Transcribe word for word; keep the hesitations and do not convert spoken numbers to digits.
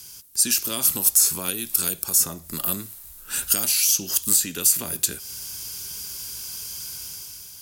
Sie sprach noch zwei, drei Passanten an, rasch suchten sie das Weite.